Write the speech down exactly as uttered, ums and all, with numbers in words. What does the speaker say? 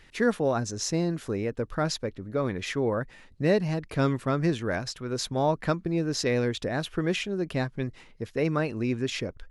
Cheerful as a sand flea at the prospect of going ashore, Ned had come from his rest with a small company of the sailors to ask permission of the captain if they might leave the ship.